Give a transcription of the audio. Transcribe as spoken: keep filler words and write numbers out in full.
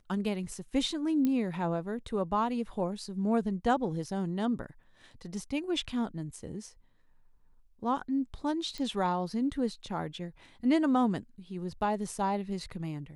On getting sufficiently near, however, to a body of horse of more than double his own number, to distinguish countenances, Lawton plunged his rowels into his charger, and in a moment he was by the side of his commander.